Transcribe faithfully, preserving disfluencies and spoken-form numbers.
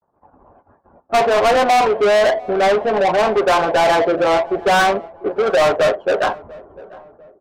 آقای ما میگه اونایی که مهم بودن و درجه داشت تو جنگ زود آزاد شدن.